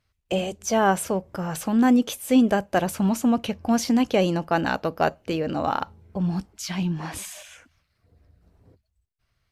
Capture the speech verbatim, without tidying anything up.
えーじゃあ、そうか、そんなにきついんだったらそもそも結婚しなきゃいいのかなとかっていうのは思っちゃいます。